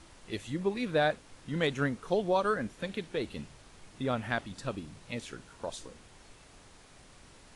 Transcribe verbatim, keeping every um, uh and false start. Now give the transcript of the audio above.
If you believe that, you may drink cold water and think it bacon, the unhappy Tubby answered crossly.